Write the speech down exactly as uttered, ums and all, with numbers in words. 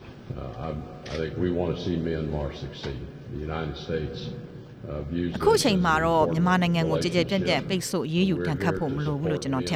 Uh, I, I think we want to see Myanmar succeed. The United States uh, views. အခုချိန်မှာတော့မြန်မာနိုင်ငံကိုကြည်ကြည်ပြန့်ပြန့်ပိတ်ဆို့ရေးယူတန်ခတ်ဖို့မလိုဘူးလို့ကျွန်တော်